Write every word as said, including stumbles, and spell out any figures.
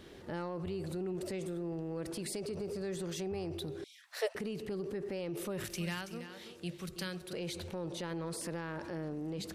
ao abrigo do número três do artigo cento e oitenta e dois do Regimento, requerido pelo P P M, foi retirado e, portanto, este ponto já não será, uh, neste